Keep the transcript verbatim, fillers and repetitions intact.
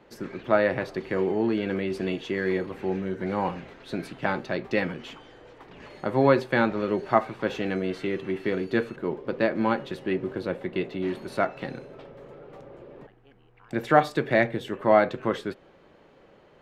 that the player has to kill all the enemies in each area before moving on, since he can't take damage. I've always found the little pufferfish enemies here to be fairly difficult, but that might just be because I forget to use the suck cannon. The thruster pack is required to push the